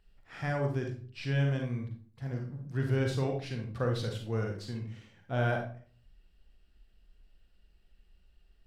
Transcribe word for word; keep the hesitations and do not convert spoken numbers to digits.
how the German kind of reverse auction process works. And uh,